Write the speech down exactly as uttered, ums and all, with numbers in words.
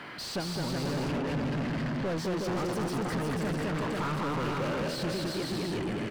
生活的一个人，或者是说自己可以更更好发挥的时间点。